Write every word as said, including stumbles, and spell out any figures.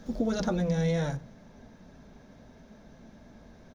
พวกกูจะทำยังไงอ่ะ